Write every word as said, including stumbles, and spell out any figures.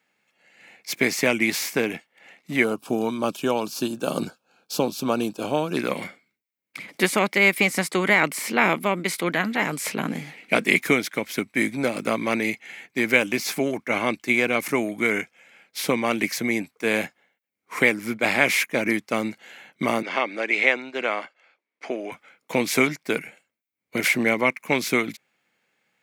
specialister gör på materialsidan, sånt som man inte har idag. Du sa att det finns en stor rädsla. Vad består den rädslan i? Ja, det är kunskapsuppbyggnad. Man är, det är väldigt svårt att hantera frågor som man liksom inte själv behärskar, utan man hamnar i händerna på konsulter. Och eftersom jag har varit konsult